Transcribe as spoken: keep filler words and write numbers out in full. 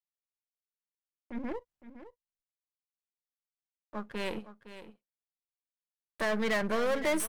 Ujú, ujú. Ok, ok. Estás mirando dónde es.